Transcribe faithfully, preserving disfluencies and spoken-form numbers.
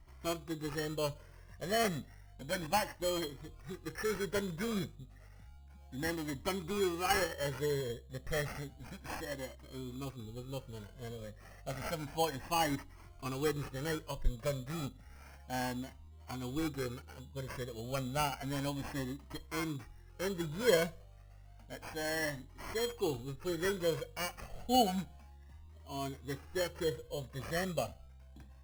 first of December, and then and then back to the Cruise of Dundee. Remember the Dundee riot, as the, the press said it. It was nothing, there was nothing in it anyway. That's a seven forty-five on a Wednesday night up in Dundee, um, and away game, I'm going to say that we'll win that, and then obviously to end, end the year, it's uh, Sevco. We play Rangers at home on the thirtieth of December.